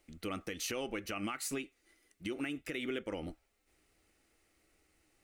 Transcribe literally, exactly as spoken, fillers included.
Durante el show, pues Jon Moxley dio una increíble promo.